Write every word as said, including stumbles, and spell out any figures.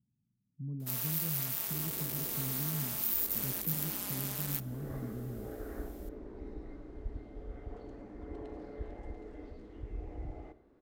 ਮੁਲਾਜ਼ਮ ਦੇ ਹਾਦਸੇ ਦੀ ਖਬਰ ਸੁਣਦਿਆਂ ਹੀ ਦਫ਼ਤਰ ਵਿੱਚ ਖੇਡ ਦਾ ਮਾਹੌਲ ਬਣ ਗਿਆ ਹੈ।